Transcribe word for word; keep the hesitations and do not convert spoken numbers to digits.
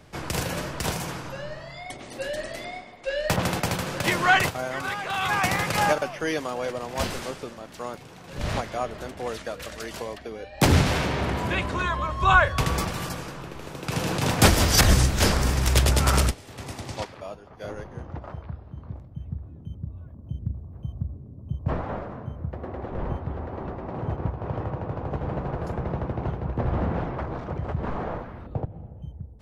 Get ready! Right, Here they come! I got a tree in my way, but I'm watching most of my front. Oh my god, this M four has got some recoil to it. Stay clear, I'm gonna fire! Oh god, there's a guy right here.